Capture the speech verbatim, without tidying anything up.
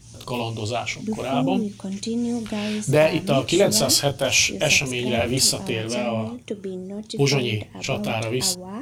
kalandozásom korában. De itt a kilencszázhetes eseményre visszatérve, a pozsonyi csatára vissza,